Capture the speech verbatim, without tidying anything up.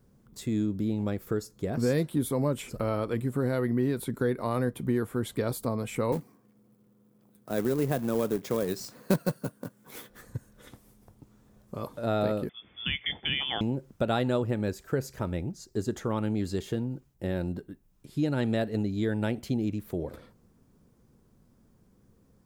to being my first guest. Thank you so much. Uh, thank you for having me. It's a great honor to be your first guest on the show. I really had no other choice. Well, uh, thank you. But I know him as Chris Cummings, is a Toronto musician, and he and I met in the year nineteen eighty-four.